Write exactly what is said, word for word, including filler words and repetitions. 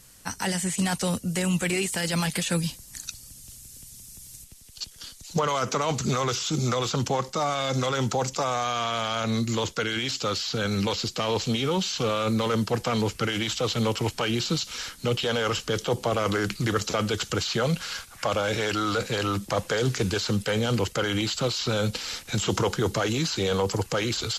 al asesinato de un periodista, de Jamal Khashoggi? Bueno, a Trump no les, no les importa, no le importan los periodistas en los Estados Unidos, uh, no le importan los periodistas en otros países, no tiene respeto para la libertad de expresión, para el, el papel que desempeñan los periodistas en, en su propio país y en otros países.